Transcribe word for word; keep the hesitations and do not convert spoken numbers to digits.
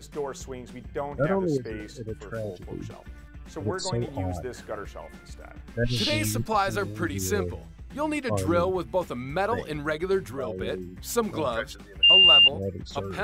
This door swings. We don't Not have the space for a full bookshelf. So we're going so to use odd. this gutter shelf instead. Today's supplies are pretty simple. You'll need a drill with both a metal and regular drill bit, some gloves, a level, a pen.